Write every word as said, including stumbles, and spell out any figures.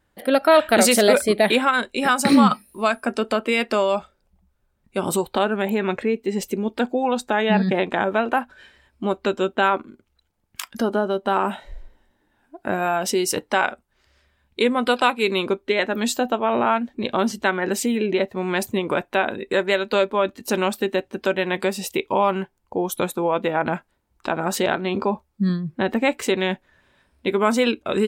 Kyllä Kalkkarokselle siis sitä. Ihan, ihan sama, vaikka tuota tietoa, johon suhtaudumme hieman kriittisesti, mutta kuulostaa järkeenkäyvältä. Mm. Mutta tota, tota, tota, ää, siis, että ilman totakin niin kuin tietämystä tavallaan, niin on sitä mieltä silti, että mun mielestä, niin kuin, että, ja vielä toi pointti, että sä nostit, että todennäköisesti on kuusitoistavuotiaana tämän asian niin kuin, hmm. näitä keksinyt. Niin mä oon silti,